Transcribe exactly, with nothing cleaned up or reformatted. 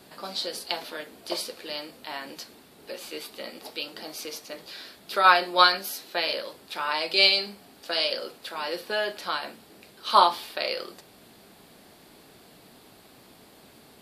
Conscious effort, discipline, and persistence, being consistent. Tried once, failed. Try again, failed. Try the third time, half failed.